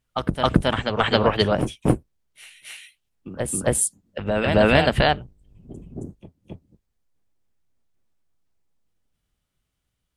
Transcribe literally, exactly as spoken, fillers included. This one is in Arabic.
اكتر اكتر احنا بنروح احنا بنروح دلوقتي. دلوقتي. بس بس بامانه بامانه فعلا. فعلا.